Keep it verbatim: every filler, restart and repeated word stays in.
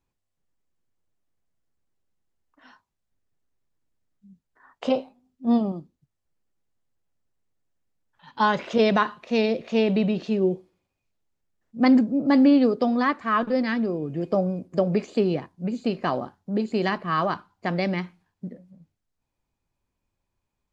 เคอืมอ่าเคบะเคเคบีบีคิวมันมันมีอยู่ตรงลาดพร้าวด้วยนะอยู่อยู่ตรงตรงบิ๊กซีอ่ะบิ๊กซีเก่าอ่ะบิ๊กซีลาดพร้าวอ่ะจำได้ไหม